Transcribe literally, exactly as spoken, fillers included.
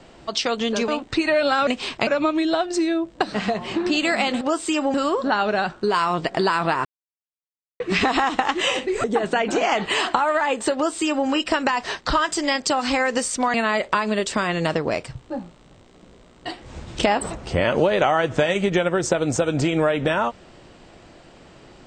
All children do. Oh, Peter and Laura. And Mommy loves you. Peter and we'll see who? Laura. Laura. Laura. Yes, I did. All right, so we'll see you when we come back. Continental hair this morning, and I, I'm going to try on another wig. Kev? Can't wait. All right, thank you, Jennifer. seven seventeen right now.